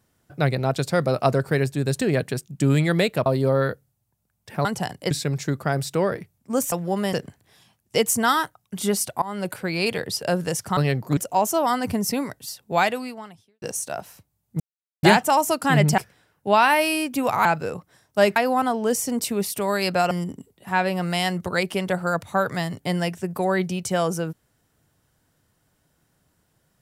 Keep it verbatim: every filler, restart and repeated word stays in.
Now, again, not just her, but other creators do this too. Yeah, just doing your makeup while you're telling content. It's some true crime story. Listen, a woman, it's not just on the creators of this content. It's also on the consumers. Why do we want to hear this stuff? Yeah. That's also kind of mm-hmm. te- Why do I taboo? Like, I want to listen to a story about having a man break into her apartment and like the gory details of